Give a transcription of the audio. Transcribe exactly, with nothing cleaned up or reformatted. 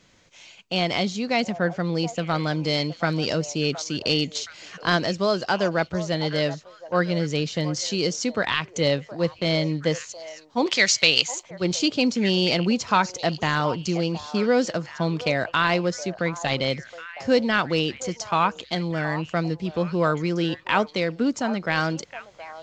And as you guys have heard from Lisa Von Lemden from the O C H C H, um, as well as other representative organizations, she is super active within this home care space. When she came to me and we talked about doing Heroes of Home Care, I was super excited. Could not wait to talk and learn from the people who are really out there, boots on the ground,